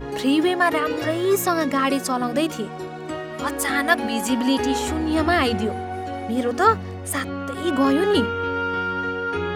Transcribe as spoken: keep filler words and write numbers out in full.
फ्रिवेमा राम्रैसँग गाडी चलाउँदै थिएँ, अचानक भिजिबिलिटी शून्यमा आइदियो। मेरो त सातै गयो नि।